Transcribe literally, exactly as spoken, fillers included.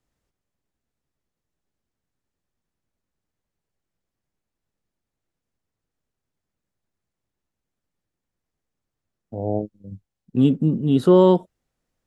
哦，你你你说